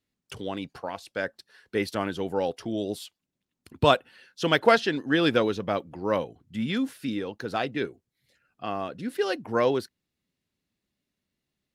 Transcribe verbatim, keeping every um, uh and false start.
twenty prospect based on his overall tools. But so my question really, though, is about Groh. Do you feel, because I do, uh, do you feel like Groh is